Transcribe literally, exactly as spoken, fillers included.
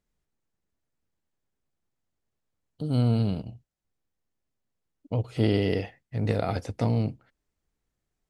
อืมโอเคงั้นเดี๋ยวเราอาจจะต้อง